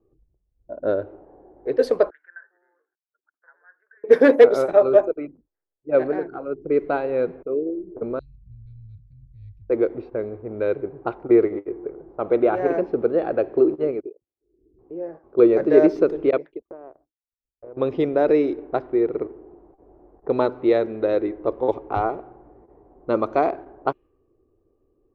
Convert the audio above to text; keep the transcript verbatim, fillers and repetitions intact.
Heeh. Itu sempet bikin aku Heeh, kalau sahabat. ceri ya bener, Heeh. kalau ceritanya tuh memang kita nggak bisa nghindarin takdir gitu. Sampai di akhir kan Iya, sebenarnya ada clue-nya gitu. iya, Clue-nya itu ada jadi setiap petunjuknya. kita menghindari takdir kematian dari tokoh A, nah maka